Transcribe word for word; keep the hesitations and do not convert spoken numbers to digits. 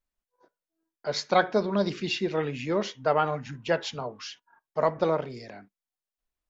Es tracta d'un edifici religiós davant els Jutjats Nous, prop de la riera.